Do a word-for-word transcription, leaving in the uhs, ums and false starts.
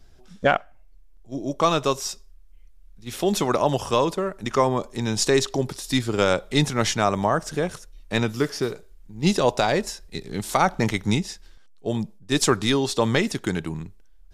Ja. Hoe, hoe kan het dat die fondsen worden allemaal groter en die komen in een steeds competitievere internationale markt terecht en het lukt ze niet altijd, vaak denk ik niet, om dit soort deals dan mee te kunnen doen?